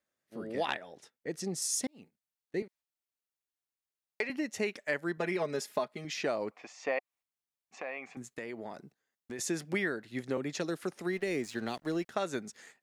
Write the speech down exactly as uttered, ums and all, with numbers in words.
Forget Wild. It. It's insane. They. Why did it take everybody on this fucking show to say, saying since day one, this is weird. You've known each other for three days. You're not really cousins.